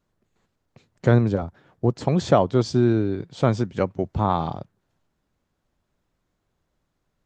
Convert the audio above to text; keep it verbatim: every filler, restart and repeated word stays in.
该怎么讲？我从小就是算是比较不怕